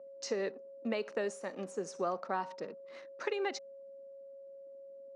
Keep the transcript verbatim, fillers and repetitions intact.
to make those sentences well-crafted. Pretty much